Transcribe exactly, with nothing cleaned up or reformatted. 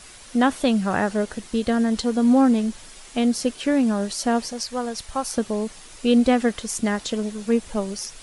Nothing, however, could be done until the morning, and securing ourselves as well as possible, we endeavoured to snatch a little repose.